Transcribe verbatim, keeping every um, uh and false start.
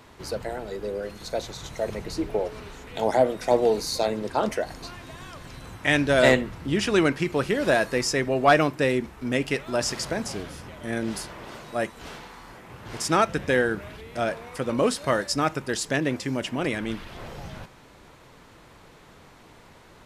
Apparently they were in discussions to try to make a sequel, and were having trouble signing the contract. And, uh, and usually when people hear that, they say, well, why don't they make it less expensive? And, like, it's not that they're, uh, for the most part, it's not that they're spending too much money. I mean,